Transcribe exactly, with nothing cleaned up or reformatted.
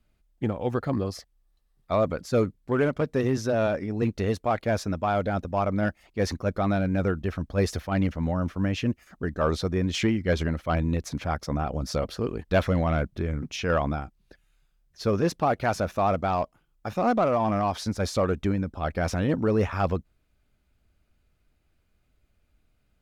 you know, overcome those. I love it. So we're going to put the, his uh, link to his podcast in the bio down at the bottom there. You guys can click on that, another different place to find you for more information, regardless of the industry. You guys are going to find nits and facts on that one. So absolutely, definitely want to you know, share on that. So this podcast I've thought about, I've thought about it on and off since I started doing the podcast. And I didn't really have a